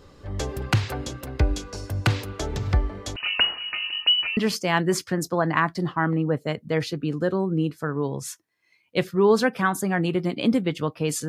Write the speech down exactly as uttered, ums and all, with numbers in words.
Understand this principle and act in harmony with it. There should be little need for rules. If rules or counseling are needed in individual cases,